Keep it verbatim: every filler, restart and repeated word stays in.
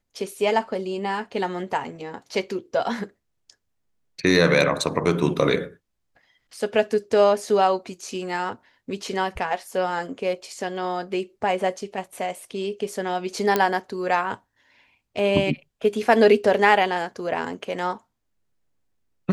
C'è sia la collina che la montagna, c'è tutto. Sì, è vero, c'è proprio tutto lì. Soprattutto su Aupicina, vicino al Carso anche, ci sono dei paesaggi pazzeschi che sono vicino alla natura e che ti fanno ritornare alla natura anche, no?